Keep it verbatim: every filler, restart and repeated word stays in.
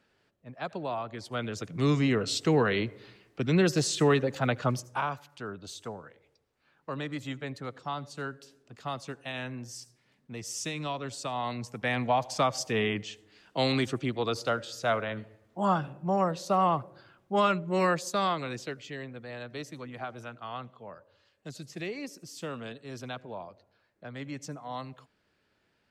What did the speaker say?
An epilogue is when there's like a movie or a story, but then there's this story that kind of comes after the story. Or maybe if you've been to a concert, the concert ends, and they sing all their songs, the band walks off stage, only for people to start shouting, one more song, one more song, or they start cheering the band, and basically what you have is an encore. And so today's sermon is an epilogue, and maybe it's an encore.